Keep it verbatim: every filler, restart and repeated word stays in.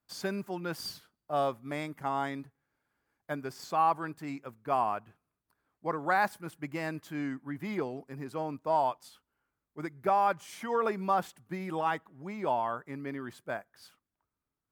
sinfulness of mankind and the sovereignty of God, what Erasmus began to reveal in his own thoughts were that God surely must be like we are in many respects.